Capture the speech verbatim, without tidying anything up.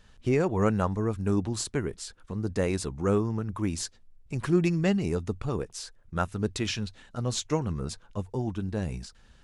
Here were a number of noble spirits from the days of Rome and Greece, including many of the poets, mathematicians, and astronomers of olden days.